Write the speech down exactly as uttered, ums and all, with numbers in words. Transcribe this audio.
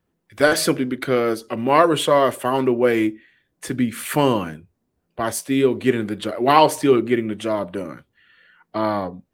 That's simply because Ahmad Rashad found a way to be fun by still getting the job while still getting the job done. Um,